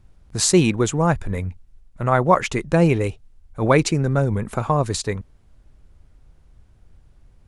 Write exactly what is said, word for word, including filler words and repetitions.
The seed was ripening, and I watched it daily, awaiting the moment for harvesting.